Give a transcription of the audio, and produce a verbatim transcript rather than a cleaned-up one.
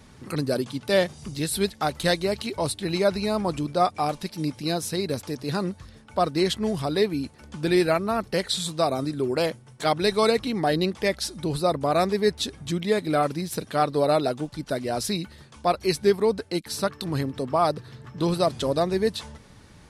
ਜਾਰੀ ਕੀਤਾ ਹੈ, ਜਿਸ ਵਿੱਚ ਆਖਿਆ ਗਿਆ ਕਿ ਆਸਟ੍ਰੇਲੀਆ ਦੀਆਂ ਮੌਜੂਦਾ ਆਰਥਿਕ ਨੀਤੀਆਂ ਸਹੀ ਰਸਤੇ ਤੇ ਹਨ, ਪਰ ਦੇਸ਼ ਨੂੰ ਹਾਲੇ ਵੀ ਦਲੇਰਾਨਾ ਟੈਕਸ ਸੁਧਾਰਾਂ ਦੀ ਲੋੜ ਹੈ। ਕਾਬਲੇ ਗੌਰ ਹੈ ਕਿ ਮਾਈਨਿੰਗ ਟੈਕਸ ਦੋ ਹਜ਼ਾਰ ਬਾਰਾਂ ਦੇ ਵਿੱਚ ਜੂਲੀਆ ਗਿਲਾਰਡ ਦੀ ਸਰਕਾਰ ਦੁਆਰਾ ਲਾਗੂ ਕੀਤਾ ਗਿਆ ਸੀ, ਪਰ ਇਸ ਦੇ ਵਿਰੁੱਧ ਇੱਕ ਸਖਤ ਮੁਹਿੰਮ ਤੋਂ ਬਾਅਦ ਦੋ ਹਜ਼ਾਰ ਚੌਦਾਂ ਦੇ ਵਿੱਚ